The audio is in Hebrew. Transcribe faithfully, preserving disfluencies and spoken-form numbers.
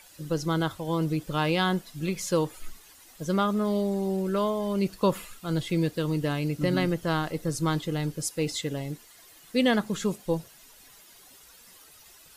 בזמן האחרון והתראיינת בלי סוף, אז אמרנו לא נתקוף אנשים יותר מדי, ניתן mm-hmm. להם את, ה, את הזמן שלהם, את הספייס שלהם, והנה אנחנו שוב פה.